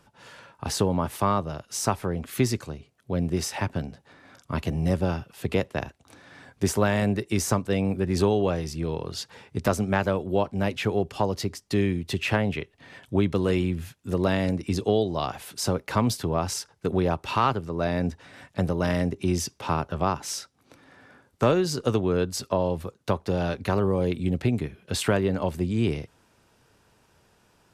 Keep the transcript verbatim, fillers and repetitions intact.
I saw my father suffering physically when this happened. I can never forget that. This land is something that is always yours. It doesn't matter what nature or politics do to change it. We believe the land is all life, so it comes to us that we are part of the land and the land is part of us. Those are the words of Doctor Galarrwuy Yunupingu, Australian of the Year.